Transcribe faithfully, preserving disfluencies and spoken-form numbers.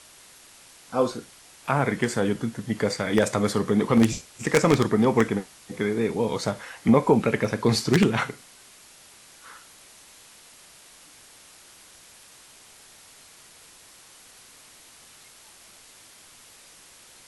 Ah, o sea, ah, riqueza, yo te entendí casa y hasta me sorprendió. Cuando dijiste casa me sorprendió porque me quedé de wow, o sea, no comprar casa, construirla.